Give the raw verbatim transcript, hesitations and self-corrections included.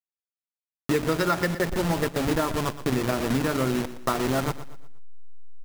Y entonces la gente es como que te mira con hostilidad, de mira los espabilados.